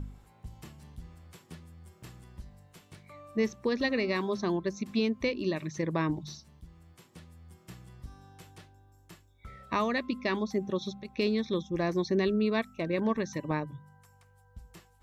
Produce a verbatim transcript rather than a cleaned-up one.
Después la agregamos a un recipiente y la reservamos. Ahora picamos en trozos pequeños los duraznos en almíbar que habíamos reservado.